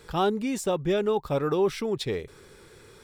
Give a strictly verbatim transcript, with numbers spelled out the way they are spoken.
ખાનગી સભ્યનો ખરડો શું છે?